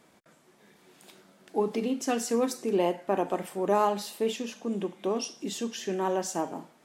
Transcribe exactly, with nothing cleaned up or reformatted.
Utilitza el seu estilet per a perforar els feixos conductors i succionar la saba.